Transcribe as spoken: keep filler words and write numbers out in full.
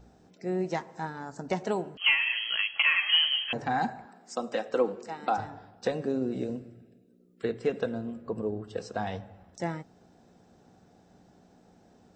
cứ dạ sân tè trùng thá sân tè trùng và chẳng cứ những việc thiết tân nâng cùng rù trẻ sài